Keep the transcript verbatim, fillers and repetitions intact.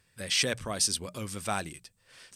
Their share prices were overvalued.